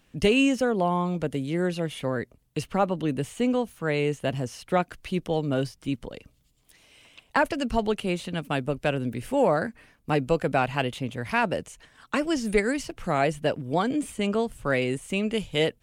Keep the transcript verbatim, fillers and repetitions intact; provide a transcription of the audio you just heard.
"Days are long, but the years are short" is probably the single phrase that has struck people most deeply. After the publication of my book, Better Than Before, my book about how to change your habits, I was very surprised that one single phrase seemed to hit